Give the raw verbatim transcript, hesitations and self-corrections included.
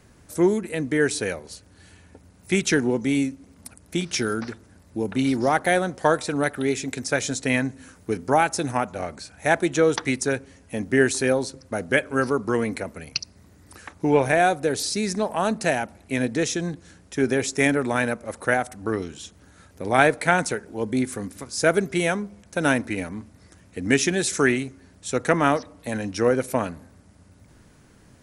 Food and beer sales. Featured will be featured will be Rock Island Parks and Recreation concession stand with brats and hot dogs, Happy Joe's Pizza, and beer sales by Bent River Brewing Company, who will have their seasonal on tap in addition to their standard lineup of craft brews. The live concert will be from seven p m to nine p m Admission is free, so come out and enjoy the fun.